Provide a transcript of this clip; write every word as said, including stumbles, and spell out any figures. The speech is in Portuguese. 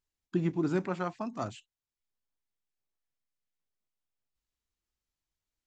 Pig, por exemplo, eu achava fantástico.